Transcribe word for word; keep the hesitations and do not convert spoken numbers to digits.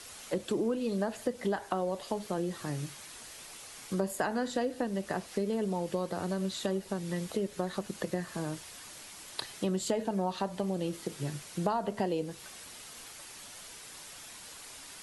تقولي لنفسك لأ واضحة وصريحة يعني. بس أنا شايفة إنك قفلي الموضوع ده، أنا مش شايفة إن أنت رايحة في اتجاه يعني، مش شايفة إن هو حد مناسب يعني بعد كلامك.